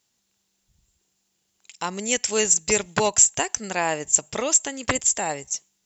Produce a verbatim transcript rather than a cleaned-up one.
а мне твой sberbox так нравится просто не представить